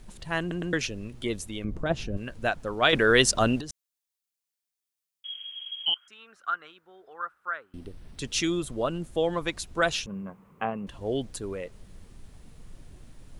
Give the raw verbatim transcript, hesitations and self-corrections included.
left-hand version gives the impression that the writer is undecided, seems unable or afraid to choose one form of expression and hold to it.